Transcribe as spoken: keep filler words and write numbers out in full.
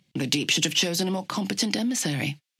The Deep should have chosen a more competent emissary.